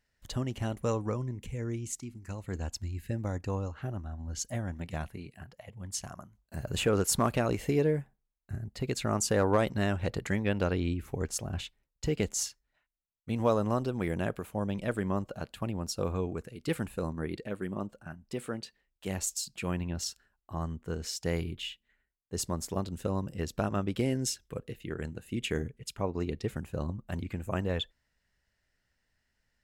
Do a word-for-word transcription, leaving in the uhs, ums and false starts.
Tony Cantwell, Ronan Carey, Stephen Colfer, that's me, Finbar Doyle, Hannah Mamlis, Erin McGathy and Edwin Salmon. Uh, the show's at Smock Alley Theatre and tickets are on sale right now. Head to dreamgun.ie forward slash tickets. Meanwhile in London, we are now performing every month at twenty-one Soho with a different film read every month and different guests joining us on the stage. This month's London film is Batman Begins, but if you're in the future, it's probably a different film and you can find out